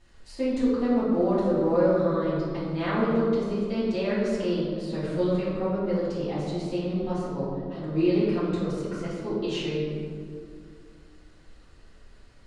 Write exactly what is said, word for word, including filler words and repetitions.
Soon took them aboard the Royal Hind, and now it looked as if their daring scheme, so full of improbability as to seem impossible, had really come to a successful issue.